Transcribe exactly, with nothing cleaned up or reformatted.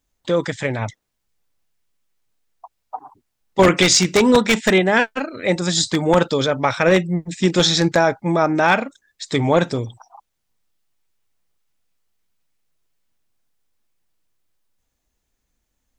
tengo que frenar. Porque si tengo que frenar, entonces estoy muerto. O sea, bajar de ciento sesenta a andar, estoy muerto.